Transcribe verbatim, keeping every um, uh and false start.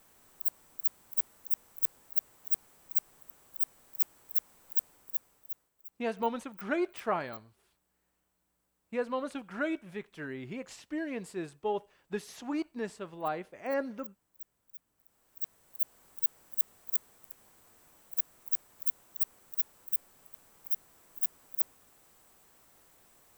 He has moments of great triumph. He has moments of great victory. He experiences both the sweetness of life and the